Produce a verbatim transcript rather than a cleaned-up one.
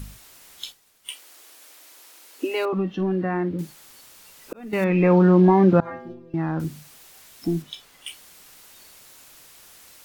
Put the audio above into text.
lewru jundandu ɗo nder lewru mawndu ha duniyaaru.